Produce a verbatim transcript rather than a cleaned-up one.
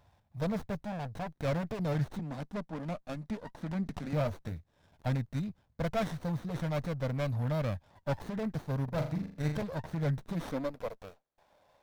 वनस्पतीमध्ये कॅरोटेनॉइड्सची महत्त्वपूर्ण अँटीऑक्सिडंट क्रिया असते आणि ती प्रकाश संश्लेषणाच्या दरम्यान होणाऱ्या ऑक्सिडंट स्वरूपातील एकल ऑक्सिडंटचे शमन करते.